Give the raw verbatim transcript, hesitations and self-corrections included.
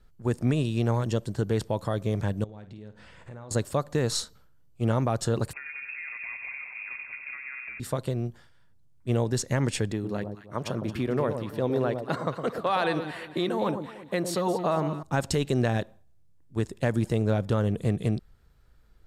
with me, you know, I jumped into the baseball card game, had no idea. And I was like, fuck this. You know, I'm about to, like, fucking, you know, this amateur dude. Like, I'm trying to be Peter North. You feel me? Like, go out and, you know, and, and so um, I've taken that with everything that I've done. And, and, and